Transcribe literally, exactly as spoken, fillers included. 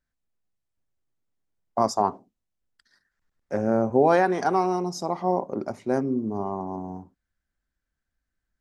اه سامع. آه هو يعني انا انا صراحة الافلام آه